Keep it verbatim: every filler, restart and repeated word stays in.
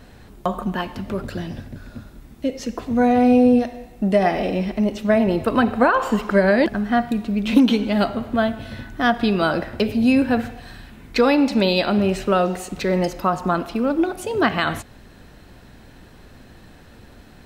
Welcome back to Brooklyn. It's a grey day and it's rainy, but my grass has grown. I'm happy to be drinking out of my happy mug. If you have joined me on these vlogs during this past month, you will have not seen my house.